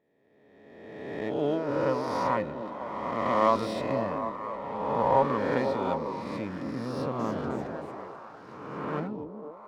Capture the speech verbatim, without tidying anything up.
rather scared. All the faces of them seemed